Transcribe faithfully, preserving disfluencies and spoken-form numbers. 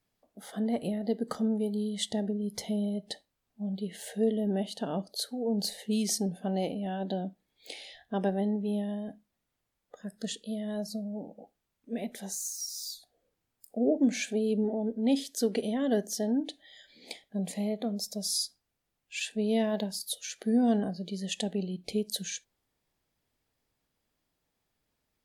von der Erde bekommen wir die Stabilität und die Fülle möchte auch zu uns fließen von der Erde. Aber wenn wir praktisch eher so etwas oben schweben und nicht so geerdet sind, dann fällt uns das schwer, das zu spüren, also diese Stabilität zu spüren.